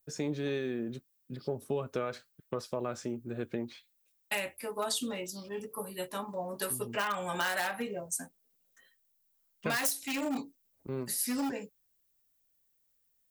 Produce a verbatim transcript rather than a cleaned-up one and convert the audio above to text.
assim, de, de, de conforto, eu acho que posso falar assim, de repente. É, porque eu gosto mesmo, viu, de corrida, é tão bom. Então eu fui uhum. pra uma maravilhosa. Mas filme, hum. filme,